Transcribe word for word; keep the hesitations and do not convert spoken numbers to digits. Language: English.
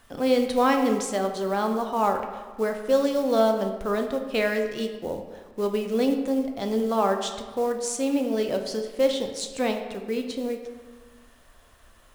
They entwine themselves around the heart, where filial love and parental care is equal, will be lengthened and enlarged to cords seemingly of sufficient strength to reach and reach